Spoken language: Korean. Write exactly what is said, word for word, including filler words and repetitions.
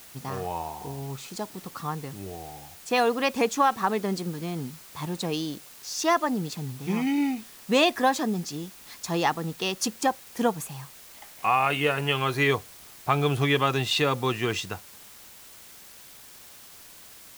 오, 시작부터 강한데요. 우와. 제 얼굴에 대추와 밤을 던진 분은 바로 저희 시아버님이셨는데요. 음. 왜 그러셨는지 저희 아버님께 직접 들어보세요. 아, 예, 안녕하세요. 방금 소개받은 시아버지여시다.